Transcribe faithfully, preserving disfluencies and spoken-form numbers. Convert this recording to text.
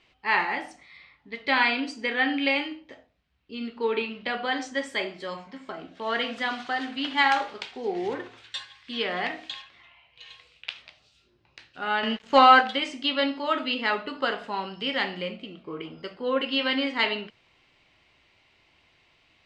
as the times the run length encoding doubles the size of the file. For example, we have a code here, and for this given code we have to perform the run length encoding. The code given is having